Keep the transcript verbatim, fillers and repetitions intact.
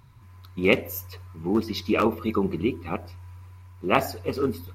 Jetzt, wo sich die Aufregung gelegt hat, lass es uns